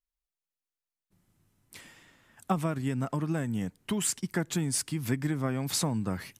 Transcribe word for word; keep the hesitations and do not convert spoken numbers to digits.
Awarie na Orlenie. Tusk i Kaczyński wygrywają w sądach.